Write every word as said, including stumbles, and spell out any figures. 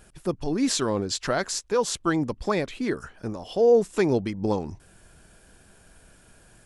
If the police are on his tracks, they'll spring the plant here, and the whole thing will be blown.